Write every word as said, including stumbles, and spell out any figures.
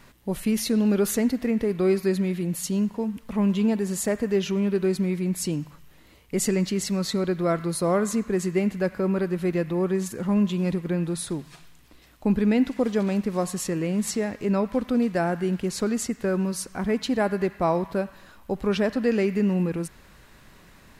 Ofício número cento e trinta e dois, dois mil e vinte e cinco, Rondinha, dezessete de junho de dois mil e vinte e cinco. Excelentíssimo senhor Eduardo Zorzi, presidente da Câmara de Vereadores, Rondinha, Rio Grande do Sul. Cumprimento cordialmente Vossa Excelência e na oportunidade em que solicitamos a retirada de pauta o projeto de lei de números